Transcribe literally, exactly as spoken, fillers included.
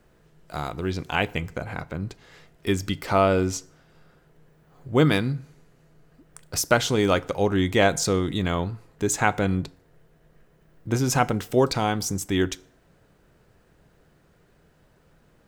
uh, the reason I think that happened is because women, especially like the older you get, so, you know, this happened, this has happened four times since the year